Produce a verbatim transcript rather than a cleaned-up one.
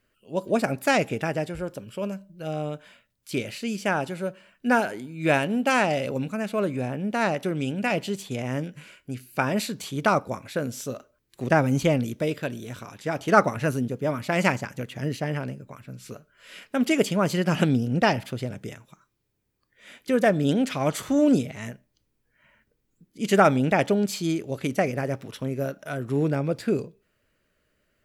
我我想再给大家就是怎么说呢？呃，解释一下，就是那元代，我们刚才说了，元代就是明代之前，你凡是提到广胜寺，古代文献里、碑刻里也好，只要提到广胜寺，你就别往山下想，就全是山上那个广胜寺。那么这个情况其实到了明代出现了变化，就是在明朝初年，一直到明代中期，我可以再给大家补充一个呃 rule number two。